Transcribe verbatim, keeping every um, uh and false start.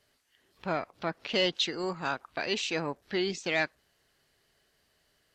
pa pa keću uhak pa išjehu prizrak